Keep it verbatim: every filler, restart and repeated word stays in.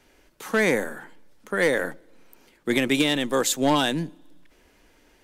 Prayer, prayer. We're going to begin in verse one.